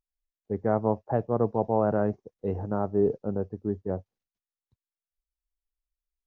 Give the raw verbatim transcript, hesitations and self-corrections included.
Fe gafodd pedwar o bobl eraill eu hanafu yn y digwyddiad.